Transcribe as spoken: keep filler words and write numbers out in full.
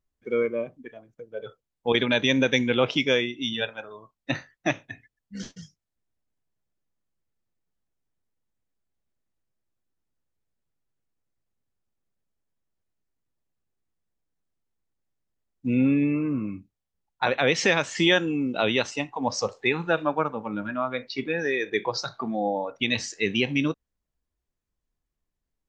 dentro de la, de la mesa, claro. O ir a una tienda tecnológica y, y llevarme todo. Mm, a, a veces hacían, había, hacían como sorteos, de, me acuerdo, por lo menos acá en Chile, de, de cosas como tienes eh, diez minutos.